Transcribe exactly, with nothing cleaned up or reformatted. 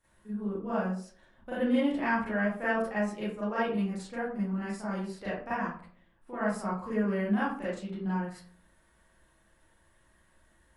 who it was, but a minute after I felt as if the lightning had struck me when I saw you step back, for I saw clearly enough that you did not expect